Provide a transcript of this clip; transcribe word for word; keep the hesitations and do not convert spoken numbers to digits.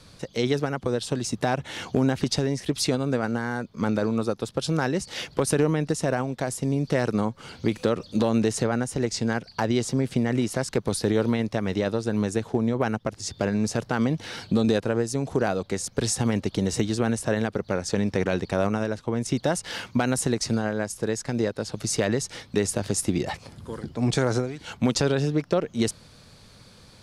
Ellas van a poder solicitar una ficha de inscripción donde van a mandar unos datos personales. Posteriormente se hará un casting interno, Víctor, donde se van a seleccionar a diez semifinalistas que posteriormente a mediados del mes de junio van a participar en un certamen donde a través de un jurado, que es precisamente quienes ellos van a estar en la preparación integral de cada una de las jovencitas, van a seleccionar a las tres candidatas oficiales de esta festividad. Correcto. Muchas gracias, David. Muchas gracias, Víctor. Y